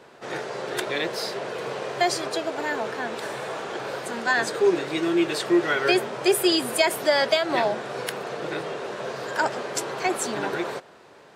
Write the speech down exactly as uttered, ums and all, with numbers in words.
Get it? 但是这个不太好看，怎么办 ？It's cool. You don't need a screwdriver. This this is just the demo. Yeah. Okay. 哦，太紧了。